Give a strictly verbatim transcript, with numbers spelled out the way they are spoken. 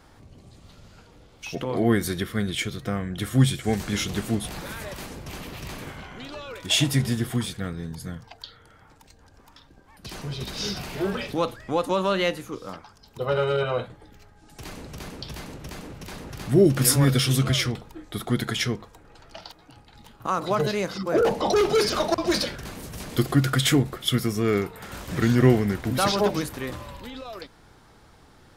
Что? Ой, задефендить, что-то там. Диффузить, вон пишет диффуз. Ищите, где диффузить надо, я не знаю. Вот, вот, вот, вот, я диффуз. А. Давай, давай, давай. Воу, пацаны, это что за качок? Тут какой-то качок. А, гвардер ХП. Какой быстрый, какой быстрый! Тут какой-то качок. Что это за бронированный пупсик? Да, вот и быстрее.